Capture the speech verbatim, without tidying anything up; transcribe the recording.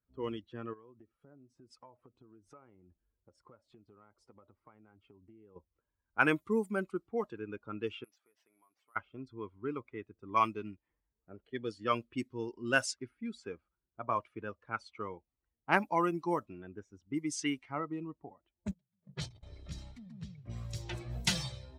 Attorney General defends his offer to resign as questions are asked about a financial deal. An improvement reported in the conditions facing Montserratians who have relocated to London, and Cuba's young people less effusive about Fidel Castro. I'm Oren Gordon, and this is B B C Caribbean Report.